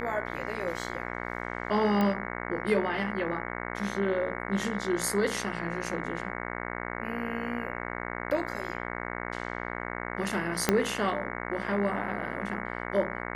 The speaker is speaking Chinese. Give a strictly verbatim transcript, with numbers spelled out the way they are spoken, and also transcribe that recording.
玩别的游戏？呃，我也玩呀，也玩。就是你是指 Switch 上还是手机上？嗯，都可以。我想呀 ，Switch 上我还玩，我想哦，